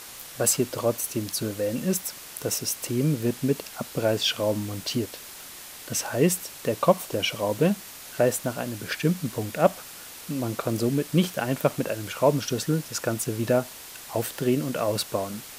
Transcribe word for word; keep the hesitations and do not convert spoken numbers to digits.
Was hier trotzdem zu erwähnen ist, das System wird mit Abreißschrauben montiert. Das heißt, der Kopf der Schraube reißt nach einem bestimmten Punkt ab und man kann somit nicht einfach mit einem Schraubenschlüssel das Ganze wieder aufdrehen und ausbauen.